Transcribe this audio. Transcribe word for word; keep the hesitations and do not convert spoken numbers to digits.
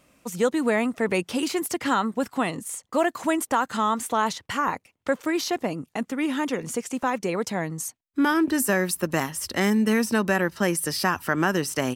you'll be wearing for vacations to come with Quince. Go to quince.com slash pack for free shipping and three sixty-five day returns. Mom deserves the best, and there's no better place to shop for Mother's Day